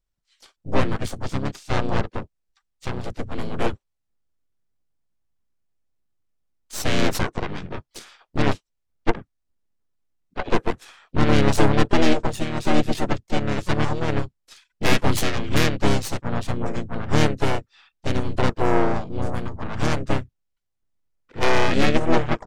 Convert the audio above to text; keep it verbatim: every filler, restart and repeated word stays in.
Bueno, que supuestamente estaba muerto. Según ese tipo le murió. Sí, eso es tremendo. Bueno, dale, pues. Bueno, y en la segunda pelea consiguen ese edificio que tiene este más o menos. Y ahí consiguen gente, se conocen muy bien con la gente, tienen un trato muy bueno con la gente. Eh, y ellos los